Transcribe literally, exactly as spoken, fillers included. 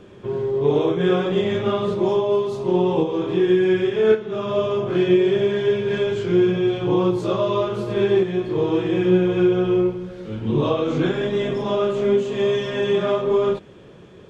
Помяни нас, Господи, егда придешь во царстве Твоем, блажени плачущие, яко